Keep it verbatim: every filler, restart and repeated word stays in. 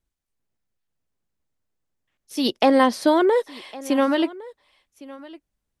Sí, en la zona, si no me, le-